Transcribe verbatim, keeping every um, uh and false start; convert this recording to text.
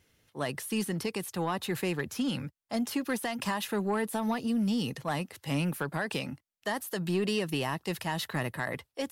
like season tickets to watch your favorite team, and two percent cash rewards on what you need, like paying for parking. That's the beauty of the Active Cash credit card. It's